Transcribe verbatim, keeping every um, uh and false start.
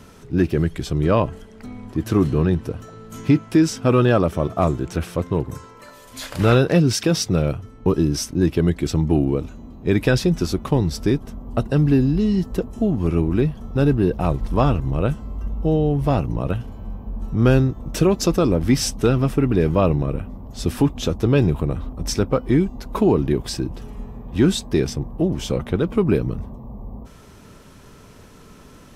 lika mycket som jag. Det trodde hon inte. Hittills hade hon i alla fall aldrig träffat någon. När den älskar snö och is lika mycket som Boel är det kanske inte så konstigt att en blir lite orolig när det blir allt varmare och varmare. Men trots att alla visste varför det blev varmare så fortsatte människorna att släppa ut koldioxid. Just det som orsakade problemen.